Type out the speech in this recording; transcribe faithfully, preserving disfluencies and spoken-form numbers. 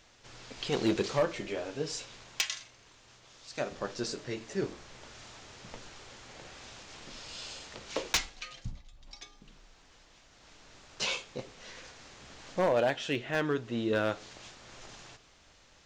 I can't leave the cartridge out of this. It's got to participate too. Oh, it actually hammered the uh,